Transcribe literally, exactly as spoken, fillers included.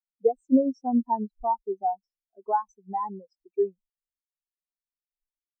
Destiny sometimes proffers us a glass of madness to drink.